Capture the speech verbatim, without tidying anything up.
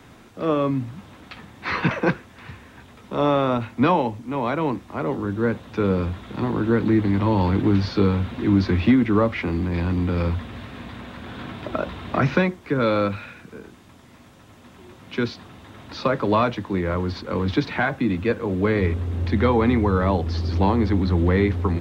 Um, uh, no, no, I don't, I don't regret, uh, I don't regret leaving at all. It was, uh, it was a huge eruption, and, uh, I think, uh, just psychologically, I was, I was just happy to get away, to go anywhere else, as long as it was away from